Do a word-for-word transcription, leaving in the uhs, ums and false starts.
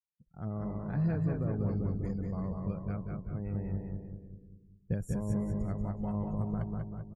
Um, I had another one with been about, but I was playing that song about my mom.